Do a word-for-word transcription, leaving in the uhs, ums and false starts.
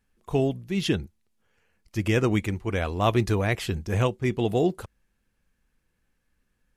called Vision. Together we can put our love into action to help people of all kinds.